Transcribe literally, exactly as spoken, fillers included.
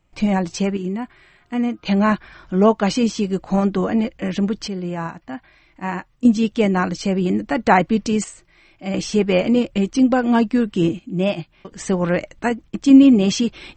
튀어야 제비나 아니 땡아 로가시시기 콘도 아니 림부칠이야다 아 인지께 나를 제비인다 다이비티스 에 셰베 아니 징방아규기 네 서로 다 진니 내시